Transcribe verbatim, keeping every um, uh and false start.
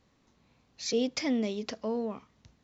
She turned it over.